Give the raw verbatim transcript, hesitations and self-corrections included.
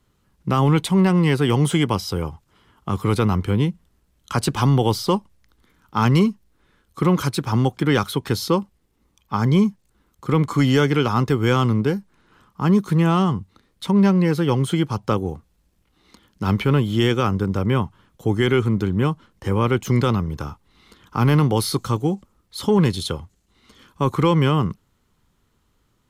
나 오늘 청량리에서 영숙이 봤어요. 아, 그러자 남편이 같이 밥 먹었어? 아니. 그럼 같이 밥 먹기로 약속했어? 아니. 그럼 그 이야기를 나한테 왜 하는데? 아니, 그냥 청량리에서 영숙이 봤다고. 남편은 이해가 안 된다며 고개를 흔들며 대화를 중단합니다. 아내는 머쓱하고 서운해지죠. 아, 그러면